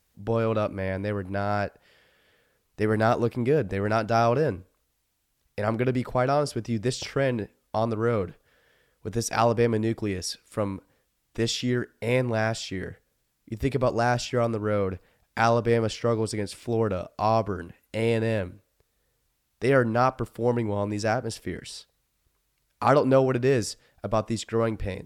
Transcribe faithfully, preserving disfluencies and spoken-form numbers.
boiled up, man. They were not, they were not looking good. They were not dialed in. And I'm going to be quite honest with you, this trend on the road with this Alabama nucleus from this year and last year, you think about last year on the road, Alabama struggles against Florida, Auburn, A and M. They are not performing well in these atmospheres. I don't know what it is about these growing pains.